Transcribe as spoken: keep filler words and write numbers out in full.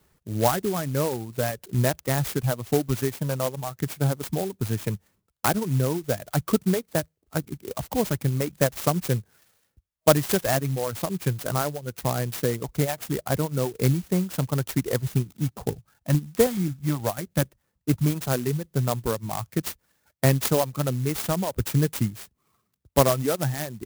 Why do I know that net gas should have a full position and other markets should have a smaller position? I don't know that. I could make that, I, of course I can make that assumption, but it's just adding more assumptions, and I want to try and say, okay, actually, I don't know anything, so I'm going to treat everything equal. And then you, you're right that it means I limit the number of markets, and so I'm going to miss some opportunities. But on the other hand,